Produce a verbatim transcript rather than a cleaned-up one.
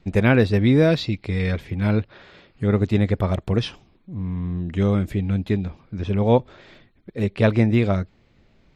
centenares de vidas y que al final yo creo que tiene que pagar por eso. Yo, en fin, no entiendo. Desde luego, eh, que alguien diga